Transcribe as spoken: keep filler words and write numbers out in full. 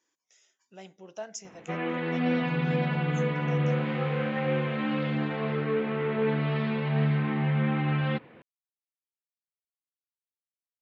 La importància d'aquest problema depenia de la profunditat del riu.